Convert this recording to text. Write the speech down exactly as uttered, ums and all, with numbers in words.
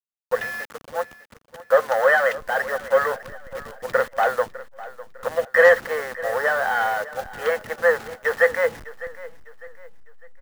Entonces me voy a aventar yo solo un respaldo. ¿Cómo crees que me voy a, a con quién? ¿Quién me, yo sé que